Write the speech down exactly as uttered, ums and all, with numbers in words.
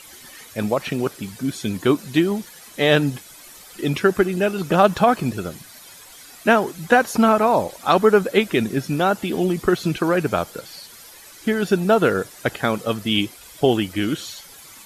and watching what the goose and goat do, and interpreting that as God talking to them. Now, that's not all. Albert of Aachen is not the only person to write about this. Here's another account of the Holy Goose,